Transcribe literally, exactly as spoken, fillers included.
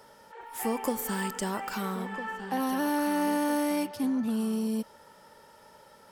Vocalfy dot com. I can hear